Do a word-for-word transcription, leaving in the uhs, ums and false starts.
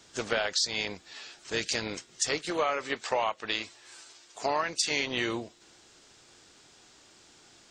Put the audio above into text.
the vaccine, they can take you out of your property, quarantine you,